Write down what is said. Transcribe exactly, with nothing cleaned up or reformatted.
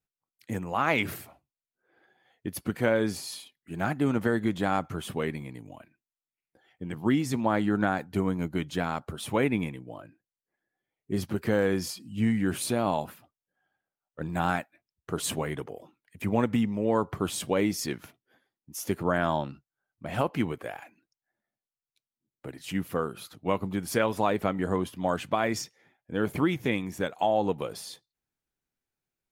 in life, it's because you're not doing a very good job persuading anyone. And the reason why you're not doing a good job persuading anyone is because you yourself are not persuadable. If you want to be more persuasive and stick around, I'm going to help you with that. But it's you first. Welcome to The Sales Life. I'm your host, Marsh Buice. And there are three things that all of us